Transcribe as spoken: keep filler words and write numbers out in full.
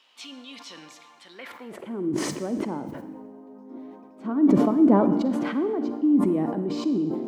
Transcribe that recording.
eighteen newtons to lift these cams straight up. Time to find out just how much easier a machine